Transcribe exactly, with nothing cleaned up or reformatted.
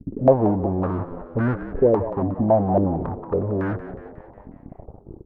Everybody in this place is my name, but who?